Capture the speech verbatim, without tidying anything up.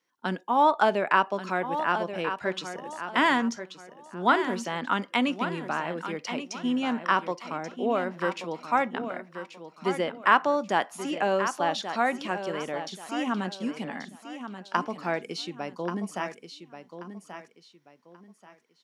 on all other Apple Card with Apple Pay purchases, and one percent on anything you buy with your Titanium Apple Card or virtual card number. Visit apple.co slash card calculator to see how much you can earn. Apple Card issued by Goldman Sachs.